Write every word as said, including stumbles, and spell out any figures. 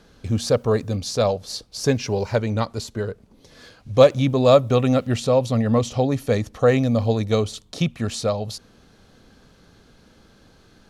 who separate themselves, sensual, having not the Spirit. But ye beloved, building up yourselves on your most holy faith, praying in the Holy Ghost, keep yourselves